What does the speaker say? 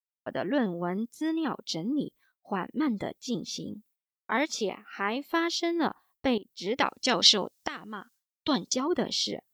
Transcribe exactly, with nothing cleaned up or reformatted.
我的论文资料整理缓慢地进行，而且还发生了被指导教授大骂断交的事。